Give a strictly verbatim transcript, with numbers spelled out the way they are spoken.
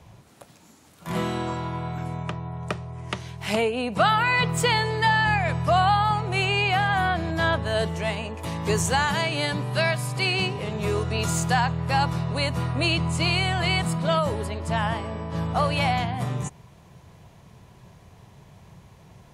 Hey bartender, pour me another drink, 'cause I am thirsty and you'll be stuck up with me till it's closing time. Oh yeah.